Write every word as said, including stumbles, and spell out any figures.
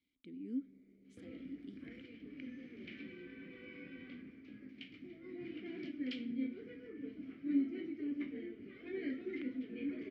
Do you? Say it eagerly.